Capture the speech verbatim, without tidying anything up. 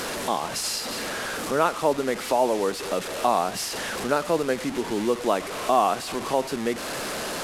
us. We're not called to make followers of us. We're not called to make people who look like us. We're called to make